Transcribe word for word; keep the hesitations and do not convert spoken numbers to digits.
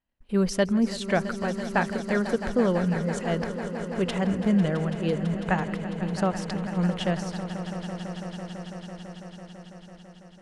He was suddenly struck by the fact that there was a pillow under his head, which hadn't been there when he had leaned back, exhausted, on the chest.